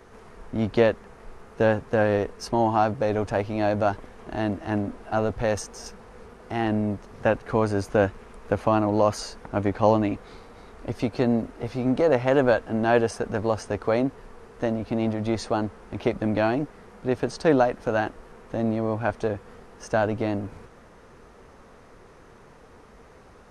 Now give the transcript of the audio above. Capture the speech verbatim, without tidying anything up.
you get the, the small hive beetle taking over and, and other pests, and that causes the, the final loss of your colony. If you can, if you can get ahead of it and notice that they've lost their queen, then you can introduce one and keep them going. But if it's too late for that, then you will have to start again.